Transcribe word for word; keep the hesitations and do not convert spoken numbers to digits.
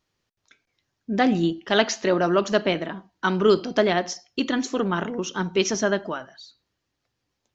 Del lli cal extreure blocs de pedra, en brut o tallats, i transformar-los en peces adequades.